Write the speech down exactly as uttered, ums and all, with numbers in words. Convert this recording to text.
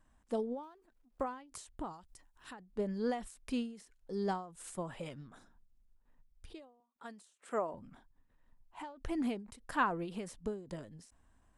The one bright spot had been Lefty's love for him, pure and strong, helping him to carry his burdens.